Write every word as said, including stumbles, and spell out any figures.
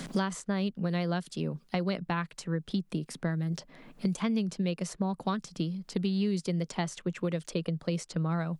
Last night, when I left you, I went back to repeat the experiment, intending to make a small quantity to be used in the test which would have taken place tomorrow.